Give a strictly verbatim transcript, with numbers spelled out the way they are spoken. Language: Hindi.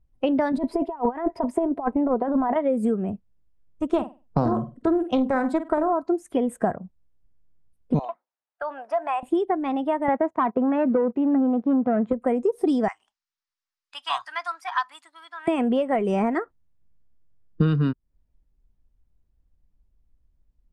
इंटर्नशिप से क्या होगा ना, सबसे इम्पोर्टेंट होता है तुम्हारा रिज्यूमे, ठीक है। हाँ। तो तुम इंटर्नशिप करो और तुम स्किल्स करो, ठीक है। तो जब मैं थी तब मैंने क्या करा था, स्टार्टिंग में दो तीन महीने की इंटर्नशिप करी थी फ्री वाली, ठीक है। तो मैं तुमसे अभी तो, क्योंकि तुमने एमबीए कर लिया है ना, हम्म